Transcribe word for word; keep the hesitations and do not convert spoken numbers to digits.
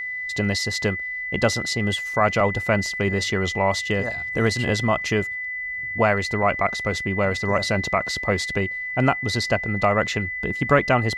in this system. It doesn't seem as fragile defensively yeah. this year as last year. Yeah, there isn't true. as much of where is the right back supposed to be, where is the right yeah. centre back supposed to be, and that was a step in the direction. But if you break down his